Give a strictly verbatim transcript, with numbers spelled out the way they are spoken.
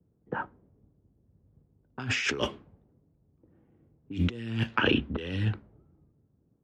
A šlo. Jde a jde